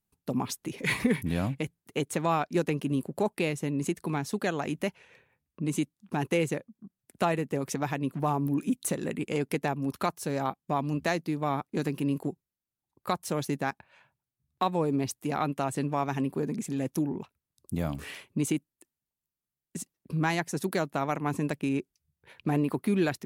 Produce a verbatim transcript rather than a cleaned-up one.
loputtomasti. Että et se vaan jotenkin niin kuin kokee sen, niin sitten kun mä sukella itse, niin sitten mä teen se taideteoksen vähän niin kuin vaan mulle itselleni. Ei ole ketään muut katsojaa, vaan mun täytyy vaan jotenkin niin kuin katsoa sitä avoimesti ja antaa sen vaan vähän niin kuin jotenkin silleen tulla. Joo. Niin sitten mä en jaksa sukeltaa varmaan sen takia, mä en niin kuin kyllästy